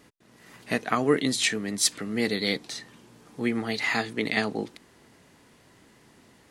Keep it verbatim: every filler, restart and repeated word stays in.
Had our instruments permitted it, we might have been able